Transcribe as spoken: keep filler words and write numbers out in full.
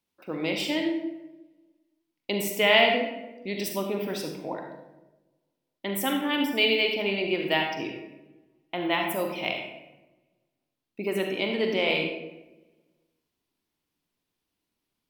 permission. Instead, you're just looking for support. And sometimes maybe they can't even give that to you. And that's okay. Because at the end of the day,